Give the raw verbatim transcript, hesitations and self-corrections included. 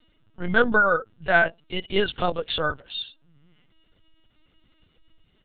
remember that it is public service.